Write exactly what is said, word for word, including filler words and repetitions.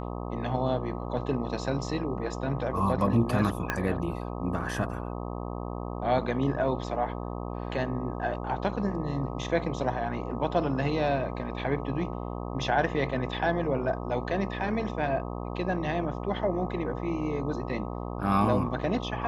ان هو بيبقى قاتل متسلسل وبيستمتع اه بقتل بموت انا الناس في الحاجات وبتاع. دي، بعشقها. اه جميل قوي بصراحة. كان اعتقد ان مش فاكر بصراحة، يعني البطلة اللي هي كانت حبيبته دي، مش عارف هي كانت حامل ولا لأ. لو كانت حامل فكده النهاية مفتوحة وممكن يبقى في جزء تاني. لو اه ما كانتش